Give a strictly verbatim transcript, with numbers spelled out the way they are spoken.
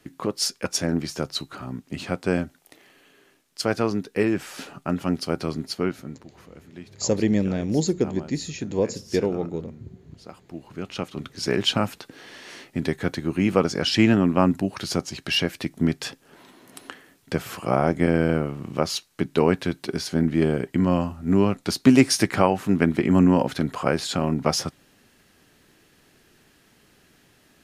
kurz erzählen, wie es dazu kam. Ich hatte zweitausendelf, Anfang zweitausendzwölf ein Buch veröffentlicht. Современная музыка две тысячи двадцать первого года. Sachbuch Wirtschaft und Gesellschaft. In der Kategorie war das erschienen und war ein Buch, das hat sich beschäftigt mit der Frage, was bedeutet es, wenn wir immer nur das Billigste kaufen, wenn wir immer nur auf den Preis schauen, was hat